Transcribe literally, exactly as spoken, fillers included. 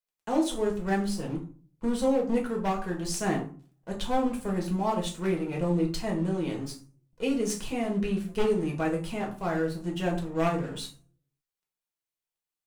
Ellsworth Remsen, whose old Knickerbocker descent atoned for his modest rating at only ten millions, ate his canned beef gaily by the campfires of the Gentle Riders.